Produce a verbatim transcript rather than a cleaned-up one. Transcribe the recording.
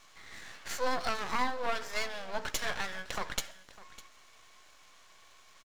For an hour then walked and talked.